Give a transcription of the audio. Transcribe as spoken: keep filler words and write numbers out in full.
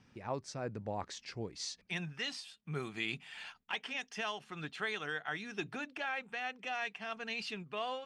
the outside-the-box choice. In this movie, I can't tell from the trailer, are you the good guy, bad guy combination, Bo?